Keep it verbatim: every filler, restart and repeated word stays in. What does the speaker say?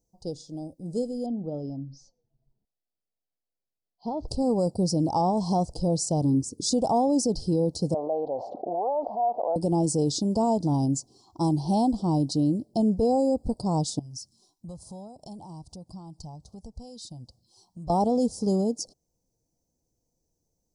Practitioner Vivian Williams. Healthcare workers in all healthcare settings should always adhere to the latest World Health Organization guidelines on hand hygiene and barrier precautions before and after contact with a patient. Bodily fluids